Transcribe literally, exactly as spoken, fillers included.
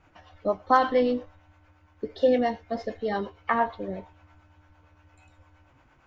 but probably became a mausoleum afterward.